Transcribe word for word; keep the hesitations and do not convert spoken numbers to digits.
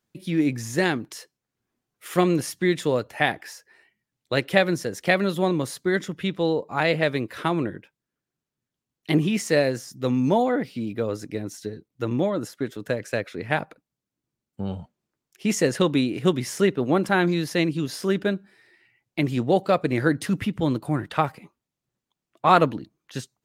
you exempt from the spiritual attacks. Like Kevin says, Kevin is one of the most spiritual people I have encountered. And he says the more he goes against it, the more the spiritual attacks actually happen. Mm. He says he'll be he'll be sleeping. One time he was saying he was sleeping and he woke up and he heard two people in the corner talking audibly, just